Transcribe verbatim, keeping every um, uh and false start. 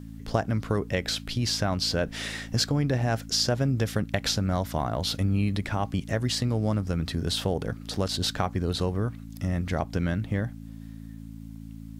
Platinum Pro X P sound set is going to have seven different X M L files, and you need to copy every single one of them into this folder. So let's just copy those over and drop them in here.